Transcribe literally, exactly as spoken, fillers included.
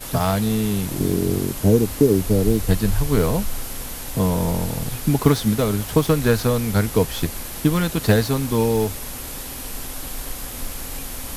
많이 그 자유롭게 의사를 개진하고요. 어, 뭐 그렇습니다. 그래서 초선, 재선 가릴 거 없이 이번에 또 재선도